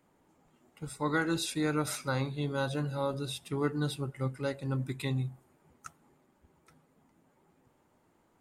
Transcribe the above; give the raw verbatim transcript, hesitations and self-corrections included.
To forget his fear of flying, he imagined how the stewardess would look like in a bikini.